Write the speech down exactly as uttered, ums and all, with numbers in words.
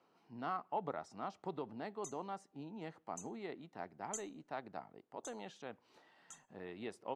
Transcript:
na obraz nasz, podobnego do nas i niech panuje i tak dalej, i tak dalej. Potem jeszcze jest